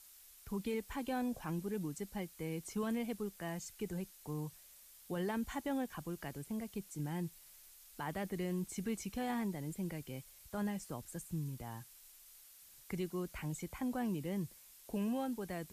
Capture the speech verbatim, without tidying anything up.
독일 파견 광부를 모집할 때 지원을 해볼까 싶기도 했고 월남 파병을 가볼까도 생각했지만 맏아들은 집을 지켜야 한다는 생각에 떠날 수 없었습니다. 그리고 당시 탄광밀은 공무원보다도